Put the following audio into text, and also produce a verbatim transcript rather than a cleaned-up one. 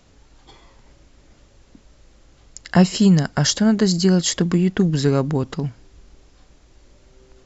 афина а что надо сделать чтобы youtube заработал